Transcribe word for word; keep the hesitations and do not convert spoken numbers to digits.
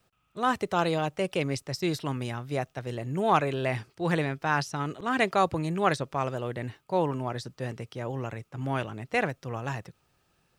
Lahti tarjoaa tekemistä syyslomiaan viettäville nuorille. Puhelimen päässä on Lahden kaupungin nuorisopalveluiden koulunuorisotyöntekijä Ulla-Riitta Moilanen. Tervetuloa lähetykseen.